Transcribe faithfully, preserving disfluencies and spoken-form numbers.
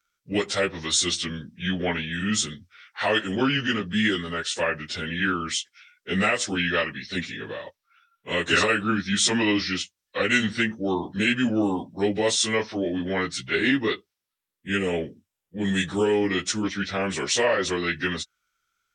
what type of a system you want to use and how and where you're going to be in the next five to ten years. And that's where you got to be thinking about. Uh, cause yeah. I agree with you. Some of those just, I didn't think were, maybe were robust enough for what we wanted today, but you know, when we grow to two or three times our size, are they going to